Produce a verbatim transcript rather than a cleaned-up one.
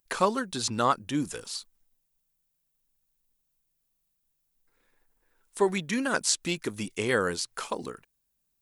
Color does not do this. For we do not speak of the air as colored.